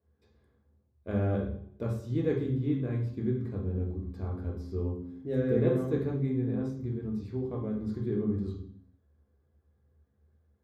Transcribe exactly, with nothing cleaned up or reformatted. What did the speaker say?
Äh, dass jeder gegen jeden eigentlich gewinnen kann, wenn er 'n guten Tag hat, so. Ja, Der ja, Letzte genau. kann gegen den Ersten gewinnen und sich hocharbeiten. Es gibt ja immer wieder so